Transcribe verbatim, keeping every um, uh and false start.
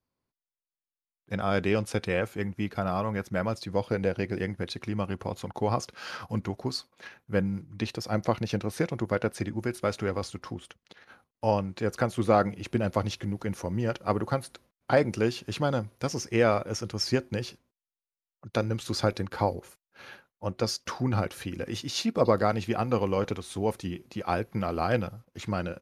in A R D und Z D F irgendwie, keine Ahnung, jetzt mehrmals die Woche in der Regel irgendwelche Klimareports und Co. hast und Dokus. Wenn dich das einfach nicht interessiert und du weiter C D U willst, weißt du ja, was du tust. Und jetzt kannst du sagen, ich bin einfach nicht genug informiert, aber du kannst eigentlich, ich meine, das ist eher, es interessiert nicht, und dann nimmst du es halt in Kauf. Und das tun halt viele. Ich, ich schiebe aber gar nicht wie andere Leute das so auf die, die Alten alleine. Ich meine,